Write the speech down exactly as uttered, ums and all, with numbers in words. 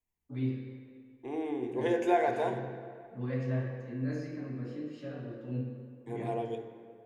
بيها. امم وهي اتلغت ها؟ وهي اتلغت. الناس دي كانوا ماشيين في الشارع بلطوم، يا نهار بجد. ابيض.